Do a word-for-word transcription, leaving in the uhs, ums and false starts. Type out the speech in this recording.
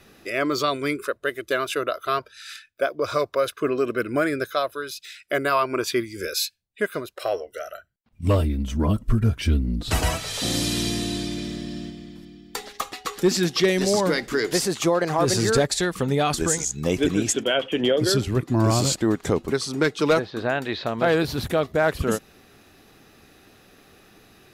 the Amazon link for break it down show dot com. That will help us put a little bit of money in the coffers. And now I'm going to say to you this. Here comes Paulo Gatta. Lions Rock Productions. This is Jay this Moore. This is Greg Proops. This is Jordan Harbinger. This is Dexter from The Offspring. This is Nathan This is East. Sebastian Younger. This is Rick Marotta. This is Stuart Copeland. This is Mick Gillette. This is Andy Summers. Hey, this is Skunk Baxter.